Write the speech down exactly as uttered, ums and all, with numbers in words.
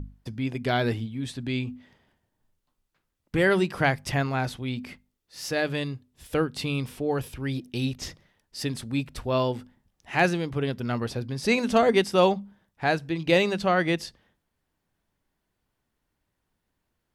to be the guy that he used to be. Barely cracked ten last week. seven, thirteen, four, three, eight since week twelve. Hasn't been putting up the numbers. Has been seeing the targets, though. Has been getting the targets.